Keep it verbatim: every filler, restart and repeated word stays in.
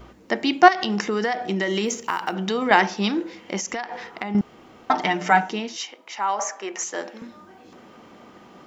The people included in the list are Abdul Rahim Esquire and and Franklin Charles Gibson.